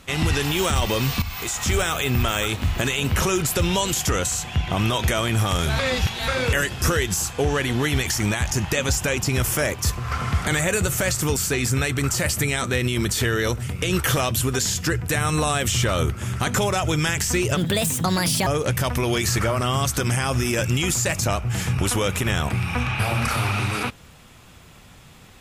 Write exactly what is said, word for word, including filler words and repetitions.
In with a new album, it's due out in May, and it includes the monstrous I'm Not Going Home. Eric Prydz already remixing that to devastating effect. And ahead of the festival season, they've been testing out their new material in clubs with a stripped-down live show. I caught up with Maxi and Bliss on my show a couple of weeks ago, and I asked them how the uh, new setup was working out.